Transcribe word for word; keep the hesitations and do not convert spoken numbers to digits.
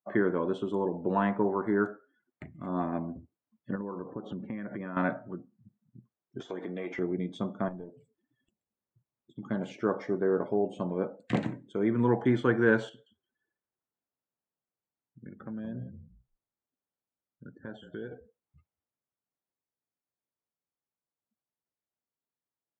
here though. This is a little blank over here. Um, in order to put some canopy on it, with, just like in nature, we need some kind of some kind of structure there to hold some of it. So even a little piece like this, I'm going to come in and test fit.